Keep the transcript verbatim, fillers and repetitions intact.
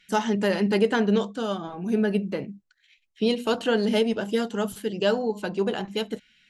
صح. انت انت جيت عند نقطة مهمة جدا. في الفترة اللي هي بيبقى فيها تراب في الجو، فالجيوب الأنفية